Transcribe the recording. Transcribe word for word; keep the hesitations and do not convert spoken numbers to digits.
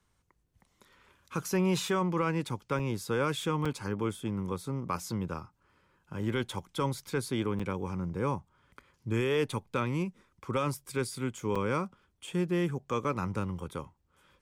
학생이 시험 불안이 적당히 있어야 시험을 잘 볼 수 있는 것은 맞습니다. 이를 적정 스트레스 이론이라고 하는데요. 뇌에 적당히 불안 스트레스를 주어야 최대의 효과가 난다는 거죠.